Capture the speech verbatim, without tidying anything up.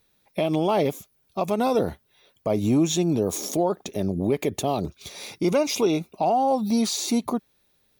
and life of another by using their forked and wicked tongue. Eventually, all these secret